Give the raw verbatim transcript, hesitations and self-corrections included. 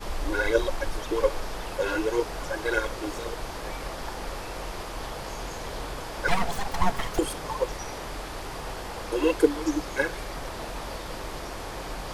يلا حجز صورة نروح عندنا بالظبط. أنا بفكر ممكن توصل وممكن برضه